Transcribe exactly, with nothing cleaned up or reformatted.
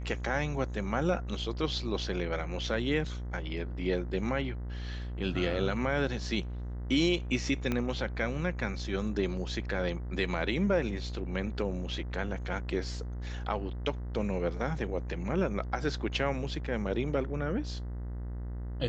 que acá en Guatemala nosotros lo celebramos ayer, ayer diez de mayo, el Día de la Madre, sí. Y, y sí tenemos acá una canción de música de, de marimba, el instrumento musical acá que es autóctono, ¿verdad? De Guatemala. ¿Has escuchado música de marimba alguna vez?